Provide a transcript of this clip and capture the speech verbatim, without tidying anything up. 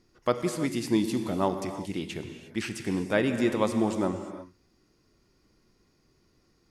Подписывайтесь на YouTube канал Техники Речи. Пишите комментарии, где это возможно.